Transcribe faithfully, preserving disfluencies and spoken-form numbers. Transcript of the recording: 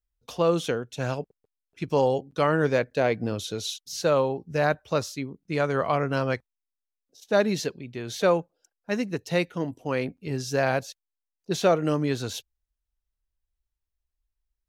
closer to help people garner that diagnosis. So that plus the, the other autonomic studies that we do. So I think the take-home point is that dysautonomia is a